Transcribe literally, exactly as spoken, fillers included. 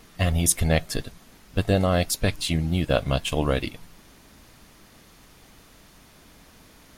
And he's connected, but then I expect you knew that much already.